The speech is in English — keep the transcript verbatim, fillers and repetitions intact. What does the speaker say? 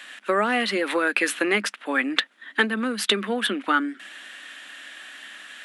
Variety of work is the next point, and a most important one.